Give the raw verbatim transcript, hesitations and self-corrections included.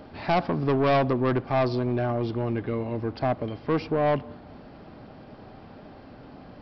Half of the weld that we're depositing now is going to go over top of the first weld.